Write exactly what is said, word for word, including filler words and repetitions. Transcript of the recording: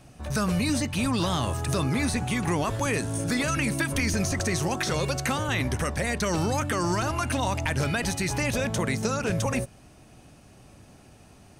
The music you loved, the music you grew up with. The only fifties and sixties rock show of its kind. Prepare to rock around the clock at Her Majesty's Theatre, twenty-third and twenty-fourth.